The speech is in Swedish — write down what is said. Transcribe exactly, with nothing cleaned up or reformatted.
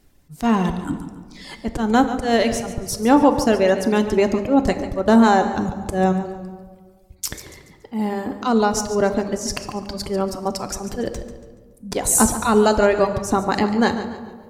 världen. Ett annat eh, exempel som jag har observerat, som jag inte vet om du har tänkt på, det här att eh, alla stora feministiska konton skriver om samma sak samtidigt. Yes. Att alla drar igång på samma ämne.